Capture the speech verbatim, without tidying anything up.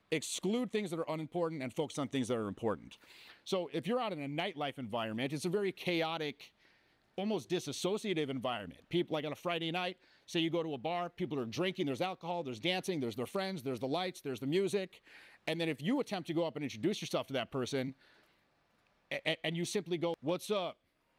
exclude things that are unimportant and focus on things that are important. So if you're out in a nightlife environment, it's a very chaotic, almost disassociative environment. People, like on a Friday night, say you go to a bar, people are drinking, there's alcohol, there's dancing, there's their friends, there's the lights, there's the music. And then if you attempt to go up and introduce yourself to that person, and, and you simply go, "What's up?"